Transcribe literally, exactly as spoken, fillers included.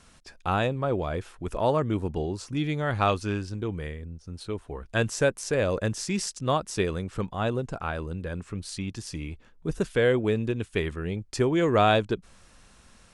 I and my wife, with all our movables, leaving our houses and domains, and so forth, and set sail, and ceased not sailing from island to island, and from sea to sea, with a fair wind and a favouring, till we arrived at